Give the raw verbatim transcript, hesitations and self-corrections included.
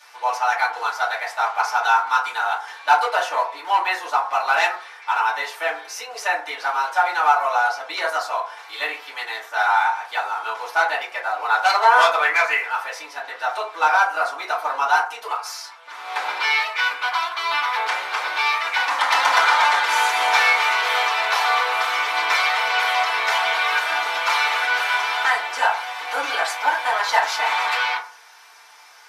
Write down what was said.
Futbol Sala que han començat aquesta passada matinada. De tot això i molt més us en parlarem. Ara mateix fem cinc cèntims amb el Xavi Navarro a les vies de so i l'Eric Jiménez aquí al meu costat. Eric, què tal? Bona tarda. Bona tarda, Ignasi. Anem a fer cinc cèntims de tot plegat, resumit en forma de titulars. En joc, tot l'esport a la xarxa.